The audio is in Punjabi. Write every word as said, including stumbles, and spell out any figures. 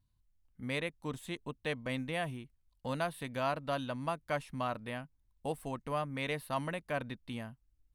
ਮੇਰੇ ਕੁਰਸੀ ਉਤੇ ਬਹਿੰਦਿਆਂ ਹੀ ਉਹਨਾਂ ਸਿਗਾਰ ਦਾ ਲੰਮਾ ਕੱਸ਼ ਮਾਰਦਿਆਂ ਉਹ ਫੋਟੋਆਂ ਮੇਰੇ ਸਾਹਮਣੇ ਕਰ ਦਿੱਤੀਆਂ.